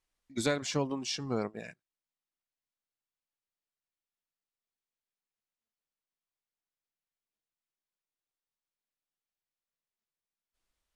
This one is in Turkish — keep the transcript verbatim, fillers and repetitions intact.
Güzel bir şey olduğunu düşünmüyorum yani.